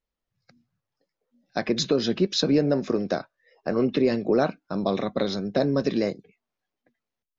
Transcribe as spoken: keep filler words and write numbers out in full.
Aquests dos equips s'havien d'enfrontar, en un triangular amb el representant madrileny.